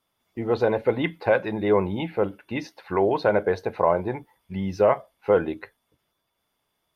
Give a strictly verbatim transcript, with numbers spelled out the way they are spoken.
Über seine Verliebtheit in Leonie vergisst Flo seine beste Freundin Lisa völlig.